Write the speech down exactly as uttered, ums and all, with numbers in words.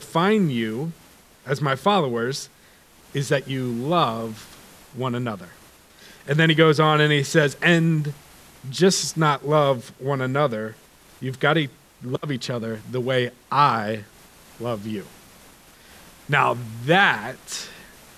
find you as my followers is that you love one another. And then he goes on and he says, and just not love one another, you've got to love each other the way I love you. Now that